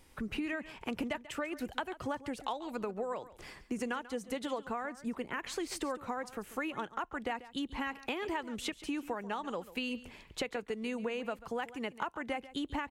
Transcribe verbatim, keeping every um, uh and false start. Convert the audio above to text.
computer, and conduct trades with other collectors all over the world. These are not just digital cards. You can actually store cards for free on Upper Deck e-Pack and have them shipped to you for a nominal fee. Check out the new wave of collecting at upper deck e pack